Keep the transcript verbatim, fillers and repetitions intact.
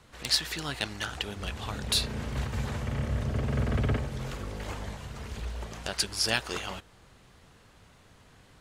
Makes me feel like I'm not doing my part. That's exactly how I...